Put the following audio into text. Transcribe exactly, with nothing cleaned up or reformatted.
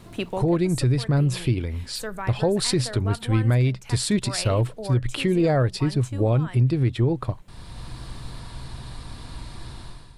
According to this man's feelings, the whole system was to be made to suit itself to the peculiarities of one individual cop.